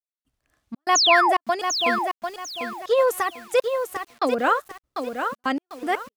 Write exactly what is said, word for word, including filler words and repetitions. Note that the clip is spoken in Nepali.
मलाई पन्जा पनि पन्जा पनि के हो साँच्चै हो र?